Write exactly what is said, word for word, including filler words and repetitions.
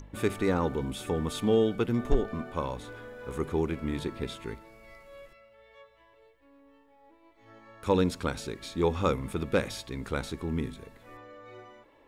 fifty albums form a small but important part of recorded music history. Collins Classics, your home for the best in classical music.